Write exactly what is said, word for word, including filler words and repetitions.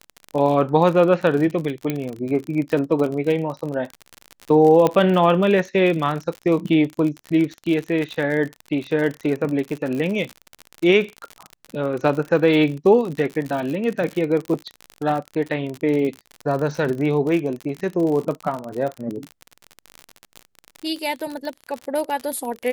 और बहुत ज्यादा सर्दी तो बिल्कुल नहीं होगी क्योंकि चल तो गर्मी का ही मौसम रहा है। तो अपन नॉर्मल ऐसे मान सकते हो कि फुल स्लीव्स की ऐसे शर्ट टी शर्ट ये सब लेके चल लेंगे। एक अ, ज्यादा से ज्यादा एक दो जैकेट डाल लेंगे ताकि अगर कुछ रात के टाइम पे ज्यादा सर्दी हो गई गलती से तो वो तब काम आ जाए अपने को। ठीक है, तो मतलब कपड़ों का तो सॉर्टेड